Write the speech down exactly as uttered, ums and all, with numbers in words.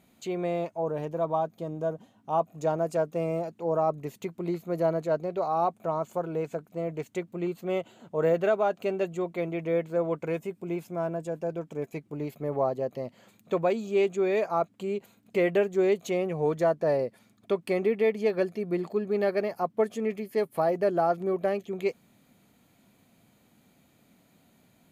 कराची में और हैदराबाद के अंदर आप जाना चाहते हैं तो और आप डिस्ट्रिक्ट पुलिस में जाना चाहते हैं तो आप ट्रांसफ़र ले सकते हैं डिस्ट्रिक्ट पुलिस में। और हैदराबाद के अंदर जो कैंडिडेट्स है वो ट्रैफिक पुलिस में आना चाहता है तो ट्रैफिक पुलिस में वो आ जाते हैं। तो भाई ये जो है आपकी कैडर जो है चेंज हो जाता है। तो कैंडिडेट ये गलती बिल्कुल भी ना करें, अपॉर्चुनिटी से फ़ायदा लाजमी उठाएं क्योंकि